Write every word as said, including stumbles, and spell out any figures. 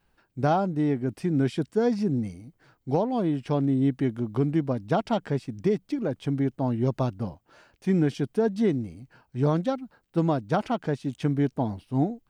다한테 그 티너시 짜진니 고로이 촌이 이베 그 군디바 자타카시 대직라 준비동 여파도 티너시 짜진니 연자 도마 자타카시 준비동송